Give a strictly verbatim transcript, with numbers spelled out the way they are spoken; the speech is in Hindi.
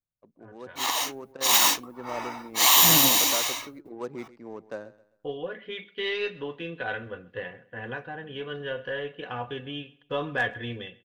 अब अच्छा। ओवरहीट क्यों होता है ये तो मुझे मालूम नहीं है, तो क्या आप बता सकते हो कि ओवरहीट क्यों होता है? ओवरहीट के दो तीन कारण बनते हैं। पहला कारण ये बन जाता है कि आप यदि कम बैटरी में